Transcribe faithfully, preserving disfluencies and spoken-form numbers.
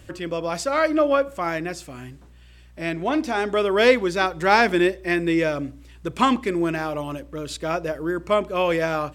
blah, blah. I said, all right, you know what? Fine, that's fine. And one time, Brother Ray was out driving it, and the um, the pumpkin went out on it, Brother Scott, that rear pumpkin. Oh, yeah.